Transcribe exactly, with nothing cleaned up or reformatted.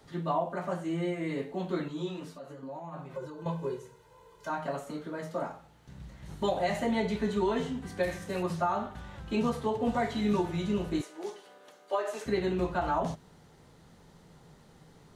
tribal para fazer contorninhos, fazer lobby, fazer alguma coisa, tá? Que ela sempre vai estourar. Bom, essa é a minha dica de hoje, espero que vocês tenham gostado. Quem gostou, compartilhe meu vídeo no Facebook, pode se inscrever no meu canal.